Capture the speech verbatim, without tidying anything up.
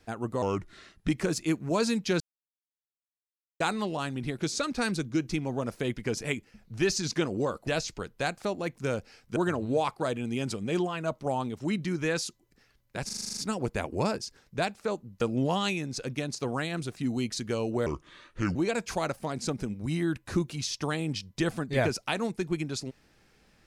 that regard, because it wasn't just got an alignment here, because sometimes a good team will run a fake because, hey, this is going to work. Desperate. That felt like the, the we're going to walk right into the end zone. They line up wrong. If we do this, that's not what that was. That felt the Lions against the Rams a few weeks ago, where hey, we got to try to find something weird, kooky, strange, different, because yeah. I don't think we can just